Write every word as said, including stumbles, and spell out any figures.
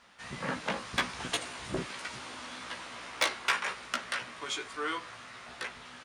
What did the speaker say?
Push it through.